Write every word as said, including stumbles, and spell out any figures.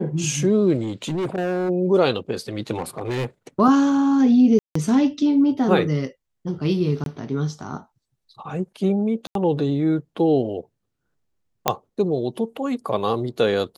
週にいち、にほんぐらいのペースで見てますかね。わあ、いいですね。最近見たはい。ので、なんかいい映画ってありました？最近見たので言うと、あ、でも一昨日かな見たや